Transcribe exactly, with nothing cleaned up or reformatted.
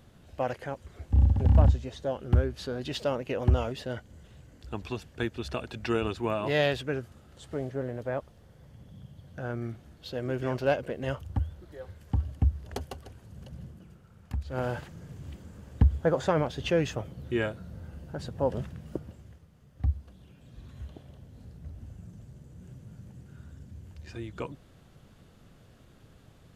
buttercup, and the buds are just starting to move, so they're just starting to get on those. So. And plus people have started to drill as well. Yeah, there's a bit of spring drilling about. Um, so moving on to that a bit now. So they've got so much to choose from. Yeah. That's the problem. So you've got